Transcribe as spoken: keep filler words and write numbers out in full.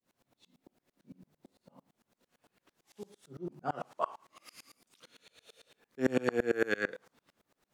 とするならば、えー、